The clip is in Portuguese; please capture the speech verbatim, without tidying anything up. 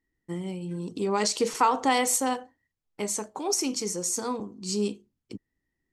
né? E, e eu acho que falta essa, essa conscientização de